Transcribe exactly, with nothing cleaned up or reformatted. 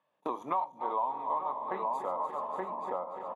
Does not belong on a pizza. Pizza.